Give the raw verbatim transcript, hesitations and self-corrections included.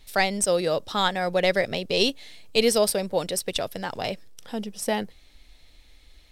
friends or your partner or whatever it may be, it is also important to switch off in that way. one hundred percent.